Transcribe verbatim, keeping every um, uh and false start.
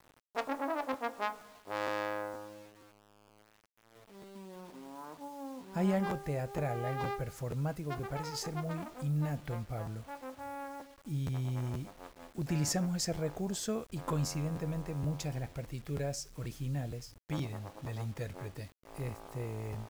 Hay algo teatral, algo performático que parece ser muy innato en Pablo. Y utilizamos ese recurso y coincidentemente muchas de las partituras originales piden del intérprete. Este,